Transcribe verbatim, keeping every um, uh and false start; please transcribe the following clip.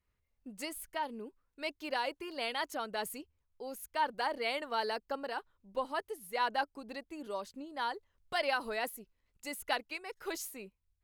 ਜਿਸ ਘਰ ਨੂੰ ਮੈਂ ਕਿਰਾਏ 'ਤੇ ਲੈਣਾ ਚਾਹੁੰਦਾ ਸੀ, ਉਸ ਘਰ ਦਾ ਰਹਿਣ ਵਾਲਾ ਕਮਰਾ ਬਹੁਤ ਜ਼ਿਆਦਾ ਕੁਦਰਤੀ ਰੌਸ਼ਨੀ ਨਾਲ ਭਰਿਆ ਹੋਇਆ ਸੀ, ਜਿਸ ਕਰਕੇ ਮੈਂ ਖੁਸ਼ ਸੀ।